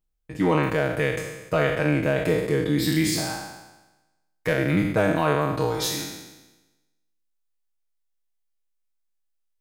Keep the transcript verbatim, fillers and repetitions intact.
Juonenkäänteet tai että niitä ei kehkeytyisi lisää. Kävi nimittäin aivan toisin.